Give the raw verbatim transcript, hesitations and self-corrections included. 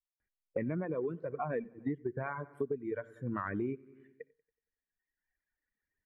انما لو انت بقى المدير بتاعك فضل يرخم عليك.